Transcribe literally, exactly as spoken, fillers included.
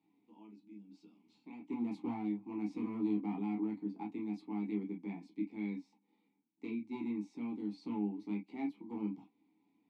The artists be themselves. And I think that's why, when I said earlier about Loud Records, I think that's why they were the best, because they didn't sell their souls. Like, cats were going